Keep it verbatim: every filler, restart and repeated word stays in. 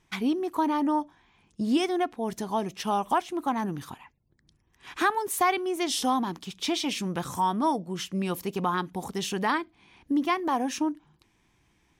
تحریم میکنن و یه دونه پرتقال رو چارقاچ میکنن و میخورن. همون سر میز شام هم که چششون به خامه و گوشت میفته که با هم پخته شدن، میگن براشون